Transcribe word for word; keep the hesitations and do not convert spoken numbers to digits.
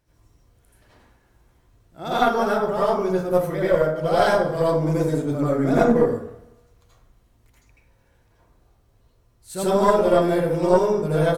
I don't have a problem with it, not forget, but I have a problem with it is with my remember. Somehow that I might have known, but I have